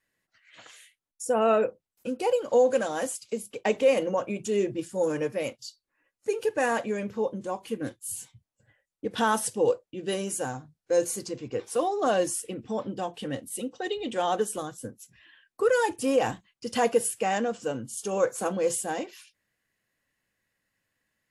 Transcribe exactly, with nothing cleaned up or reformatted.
So in getting organised is, again, what you do before an event. Think about your important documents, your passport, your visa, birth certificates, all those important documents, including your driver's licence. Good idea to take a scan of them, store it somewhere safe.